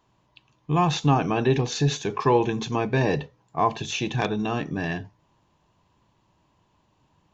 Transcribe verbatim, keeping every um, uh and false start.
Last night my little sister crawled into my bed after she'd had a nightmare.